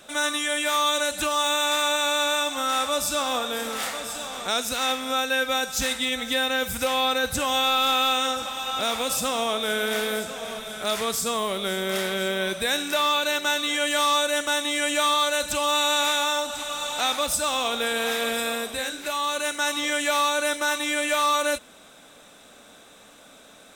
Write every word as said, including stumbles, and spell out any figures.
من یار تو هم عباساله، از اول بچگیم گرفتار تو هم عباساله عباساله. دلدار من یار من یار تو هم عباساله، دلدار من یار من یار